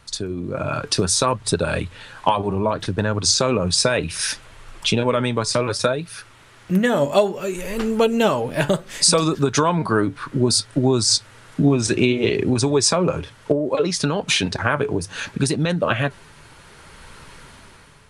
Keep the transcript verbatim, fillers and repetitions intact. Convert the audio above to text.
to uh, to a sub today, I would have liked to have been able to solo safe. Do you know what I mean by solo safe? No. Oh, but no. So that the drum group was was was it was always soloed, or at least an option to have it always, because it meant that I had